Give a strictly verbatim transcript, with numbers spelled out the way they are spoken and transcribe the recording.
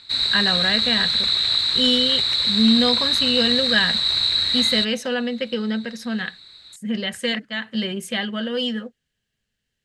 a la obra de teatro y no consiguió el lugar y se ve solamente que una persona se le acerca, le dice algo al oído